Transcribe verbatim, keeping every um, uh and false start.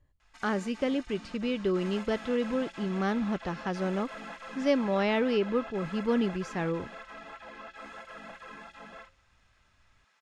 আজিকালি পৃথিৱীৰ দৈনিক বাতৰিবোৰ ইমান হতাশাজনক যে মই আৰু এইবোৰ পঢ়িব নিবিচাৰোঁ।